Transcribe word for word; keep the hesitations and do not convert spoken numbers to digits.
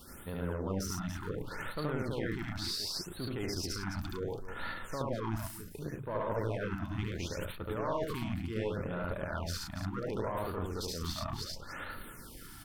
and there were one size gold. Sometimes you carry suitcases half of gold. Sometimes brought all the other bigger stuff, but they all came together to ask, and what they offered was themselves.